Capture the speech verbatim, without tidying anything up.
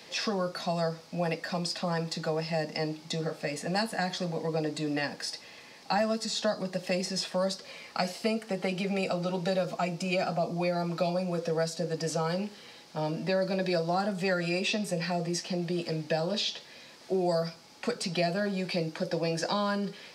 truer color when it comes time to go ahead and do her face. And that's actually what we're going to do next. I like to start with the faces first. I think that they give me a little bit of idea about where I'm going with the rest of the design. Um, there are going to be a lot of variations in how these can be embellished or put together. You can put the wings on,